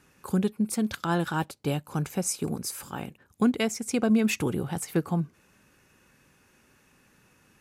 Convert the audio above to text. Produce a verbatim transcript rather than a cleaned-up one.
gründet den Zentralrat der Konfessionsfreien. Und er ist jetzt hier bei mir im Studio. Herzlich willkommen.